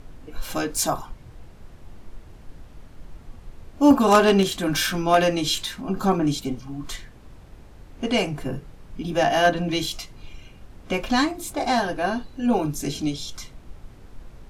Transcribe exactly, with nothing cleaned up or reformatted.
voll Zorn. O grolle nicht und schmolle nicht und komme nicht in Wut. Bedenke, lieber Erdenwicht, der kleinste Ärger lohnt sich nicht.